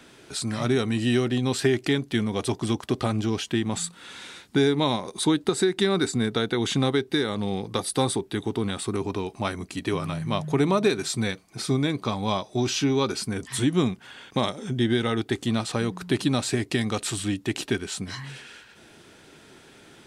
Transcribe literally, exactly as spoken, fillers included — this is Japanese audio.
ですね、あるいは右寄りの政権っていうのが続々と誕生しています。でまあ、そういった政権はですね大体おしなべてあの脱炭素っていうことにはそれほど前向きではない、まあ、これまでですね数年間は欧州はですね随分、まあ、リベラル的な左翼的な政権が続いてきてですね、はい